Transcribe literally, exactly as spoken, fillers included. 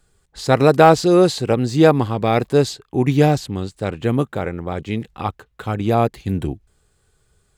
سرلا داس ٲس رمضیہ مہابھارتس اُڈیاہس منٛز ترجمہٕ کرن واجیٚنۍ اکھ کھاڑیات ہِنٛدوٗ۔